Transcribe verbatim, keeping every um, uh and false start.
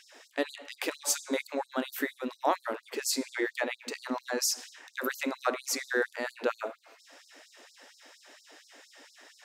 And it can also make more money for you in the long run because you know you're getting to analyze everything a lot easier and uh,